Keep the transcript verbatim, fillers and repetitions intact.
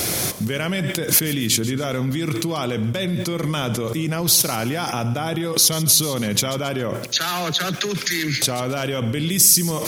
Veramente felice di dare un virtuale bentornato in Australia a Dario Sansone. Ciao Dario. Ciao, ciao a tutti. Ciao Dario, bellissimo